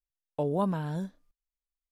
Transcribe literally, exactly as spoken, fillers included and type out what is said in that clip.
Overmeget.